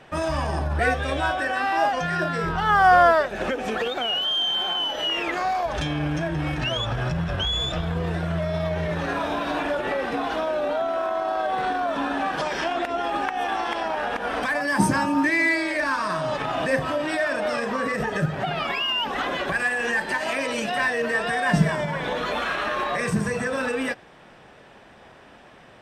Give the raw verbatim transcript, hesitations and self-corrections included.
No, el tomate tampoco, ¿qué es lo que? Para la sandía, descubierto, descubierto. Para la Eli Karen de Altagracia, el sesenta y dos de Villa.